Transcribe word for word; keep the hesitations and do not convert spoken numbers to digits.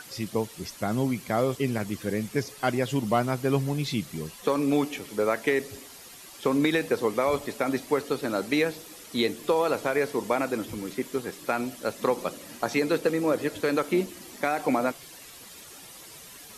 están ubicados en las diferentes áreas urbanas de los municipios. Son muchos, ¿verdad? Que son miles de soldados que están dispuestos en las vías y en todas las áreas urbanas de nuestros municipios están las tropas. Haciendo este mismo ejercicio que estoy viendo aquí, cada comandante